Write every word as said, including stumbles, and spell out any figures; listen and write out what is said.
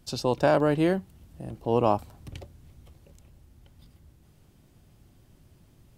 It's this little tab right here, and pull it off.